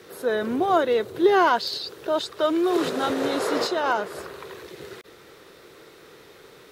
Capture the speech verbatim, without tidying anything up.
Море, пляж, то, что нужно мне сейчас.